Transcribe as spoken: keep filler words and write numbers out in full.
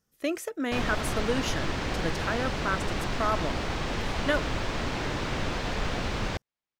thinks it may have a solution to the tire plastics problem. Note,